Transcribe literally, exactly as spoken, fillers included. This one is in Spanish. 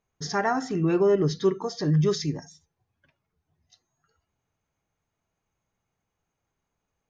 los árabes y luego de los turcos selyúcidas.